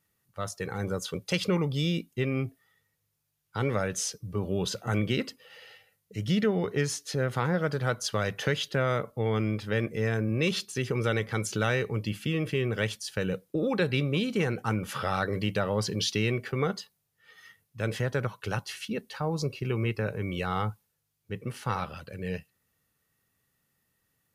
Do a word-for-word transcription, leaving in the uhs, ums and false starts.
was den Einsatz von Technologie in Anwaltsbüros angeht. Guido ist äh, verheiratet, hat zwei Töchter und wenn er nicht sich um seine Kanzlei und die vielen, vielen Rechtsfälle oder die Medienanfragen, die daraus entstehen, kümmert, dann fährt er doch glatt viertausend Kilometer im Jahr mit dem Fahrrad. Eine